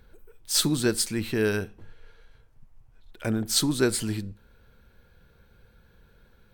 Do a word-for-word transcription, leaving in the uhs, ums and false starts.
zusätzliche, einen zusätzlichen